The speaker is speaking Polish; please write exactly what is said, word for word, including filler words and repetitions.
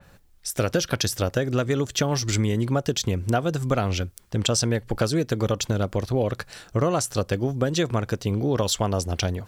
Strateżka czy strateg dla wielu wciąż brzmi enigmatycznie, nawet w branży. Tymczasem, jak pokazuje tegoroczny raport Work, rola strategów będzie w marketingu rosła na znaczeniu.